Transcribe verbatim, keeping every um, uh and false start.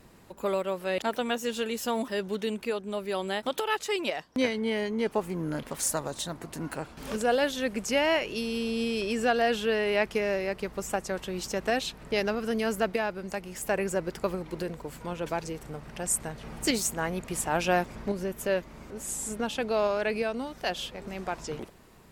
kolorowej. Natomiast jeżeli są budynki odnowione, no to raczej nie. Nie, nie, nie powinny powstawać na budynkach. Zależy gdzie i, i zależy jakie, jakie postacie oczywiście też. Nie, na pewno nie ozdabiałabym takich starych, zabytkowych budynków. Może bardziej te nowoczesne. Coś znani pisarze, muzycy z naszego regionu też jak najbardziej.